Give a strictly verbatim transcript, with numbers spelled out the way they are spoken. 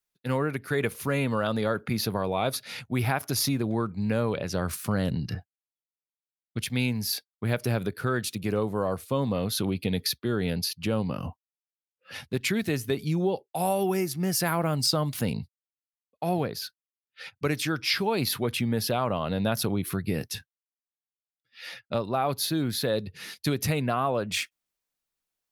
in order to create a frame around the art piece of our lives, we have to see the word no as our friend, which means we have to have the courage to get over our FOMO so we can experience JOMO. The truth is that you will always miss out on something, always. But it's your choice what you miss out on, and that's what we forget. Uh, Lao Tzu said, to attain knowledge,